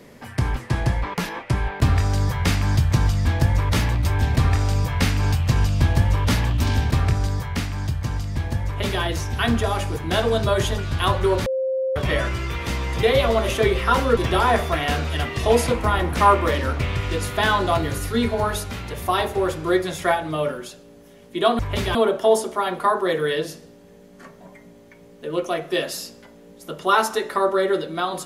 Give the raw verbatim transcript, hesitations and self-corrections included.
Hey guys, I'm Josh with Metal in Motion Outdoor Repair. Today I want to show you how to remove the diaphragm in a Pulsa-Prime carburetor that's found on your three horse to five horse Briggs and Stratton motors. If you don't know, hey guys, what a Pulsa-Prime carburetor is, they look like this. It's the plastic carburetor that mounts